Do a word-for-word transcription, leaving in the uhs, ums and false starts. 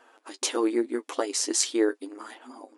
I tell you, your place is here in my home.